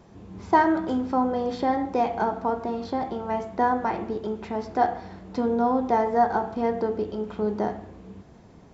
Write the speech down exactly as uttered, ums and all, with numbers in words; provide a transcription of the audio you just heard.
some information that a potential investor might be interested to know doesn't appear to be included